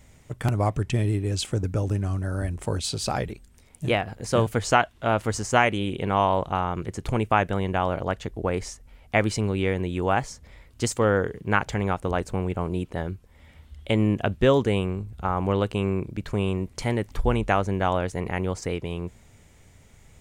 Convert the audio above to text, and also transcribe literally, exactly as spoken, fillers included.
what kind of opportunity it is for the building owner and for society. Yeah, yeah. so yeah. for uh, for society in all, um, it's a twenty-five billion dollars electric waste every single year in the U S just for not turning off the lights when we don't need them. In a building, um, we're looking between ten thousand to twenty thousand dollars in annual saving